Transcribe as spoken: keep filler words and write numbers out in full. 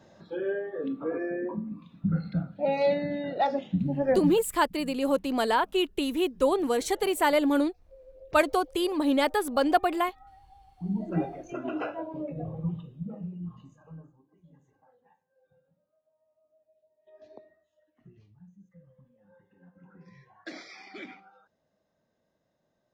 तुम्हीच खात्री दिली होती मला की टीव्ही दोन वर्ष तरी चालेल म्हणून, पण तो तीन महिन्यातच बंद पडलाय.